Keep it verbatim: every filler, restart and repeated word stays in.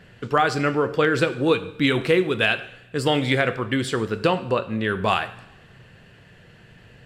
Surprised the number of players that would be okay with that, as long as you had a producer with a dump button nearby.